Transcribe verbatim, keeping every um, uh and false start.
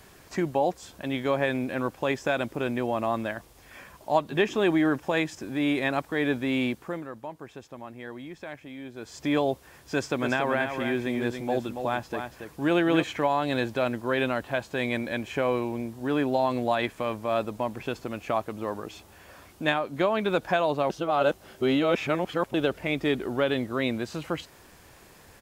two bolts, and you go ahead and, and replace that and put a new one on there. Additionally, we replaced the and upgraded the perimeter bumper system on here. We used to actually use a steel system, and now we're actually using this molded plastic. Really, really strong, and has done great in our testing and, and showing really long life of uh, the bumper system and shock absorbers. Now, going to the pedals, I was about it. We use they're painted red and green. This is for